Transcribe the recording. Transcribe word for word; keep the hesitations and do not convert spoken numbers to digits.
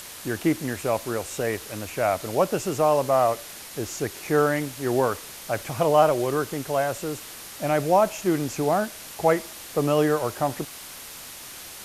you're keeping yourself real safe in the shop. And what this is all about is securing your work. I've taught a lot of woodworking classes, and I've watched students who aren't quite familiar or comfortable